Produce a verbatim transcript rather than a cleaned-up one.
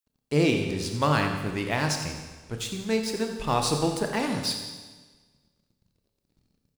Aid is mine for the asking, but she makes it impossible to ask.